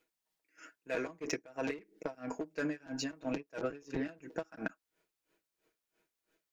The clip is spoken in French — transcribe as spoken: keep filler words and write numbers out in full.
La langue était parlée par un groupe d'Amérindiens dans l'État brésilien du Paraná.